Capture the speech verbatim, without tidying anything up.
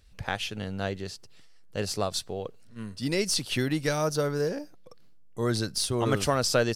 passion and they just they just love sport. Mm. Do you need security guards over there? Or is it sort I'm of... I'm trying to say this